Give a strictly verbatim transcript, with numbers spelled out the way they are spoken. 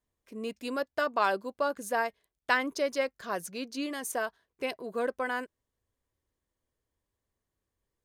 नितिमत्ता बाळगुपाक जाय तांचें जें खाजगी जीण आसा तें उघडपणान